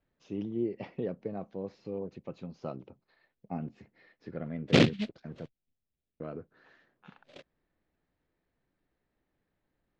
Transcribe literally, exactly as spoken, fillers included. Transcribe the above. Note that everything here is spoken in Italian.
Figli e appena posso ci faccio un salto. Anzi, sicuramente senza vado.